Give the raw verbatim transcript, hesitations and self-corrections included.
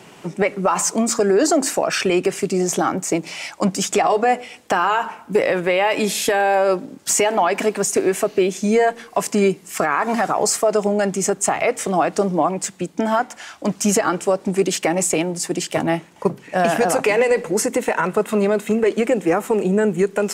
was unsere Lösungsvorschläge für dieses Land sind. Und ich glaube, da wäre ich äh, sehr neugierig, was die ÖVP hier auf die Fragen, Herausforderungen dieser Zeit von heute und morgen zu bieten hat. Und diese Antworten würde ich gerne sehen und das würde ich gerne Gut, äh, Ich würde so gerne eine positive Antwort von jemandem finden, weil irgendwer von Ihnen wird dann